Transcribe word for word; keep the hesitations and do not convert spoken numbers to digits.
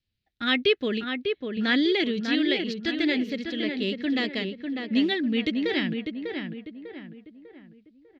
അടിപൊളി അടിപൊളി നല്ല രുചിയുള്ള ഇഷ്ടത്തിനനുസരിച്ചുള്ള കേക്ക് ഉണ്ടാക്കാൻ നിങ്ങൾ മിടുക്കരാണ്.